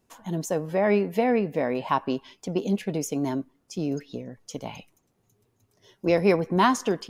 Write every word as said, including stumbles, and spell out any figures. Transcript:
And I'm so very, very, very happy to be introducing them to you here today. We are here with Master Teacher